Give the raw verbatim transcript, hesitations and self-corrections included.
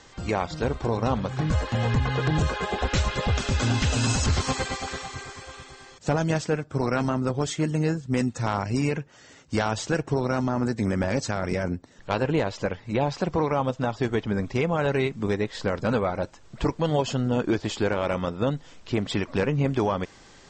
Yaşlar programmasi. Salam yaşlar, programmamıza hoş geldiniz. Men Tahir. Yaşlar programmamızı dinlemeye çağıryan. Qadirli yaşlar, yaşlar programmasyndaky söhbetimizin temalary bu gedekçilerden ibaret. Türkmen goşunyna ötüşlere garamazdan kemçiliklerin hem dowam